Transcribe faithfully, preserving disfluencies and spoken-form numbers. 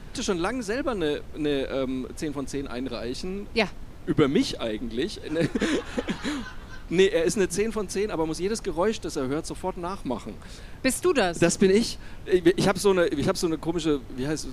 Ich wollte schon lange selber eine, eine ähm, zehn von zehn einreichen. Ja. Über mich eigentlich. Nee, er ist eine zehn von zehn, aber muss jedes Geräusch, das er hört, sofort nachmachen. Bist du das? Das bin ich. Ich, ich habe so eine, ich hab so eine komische, wie heißt es,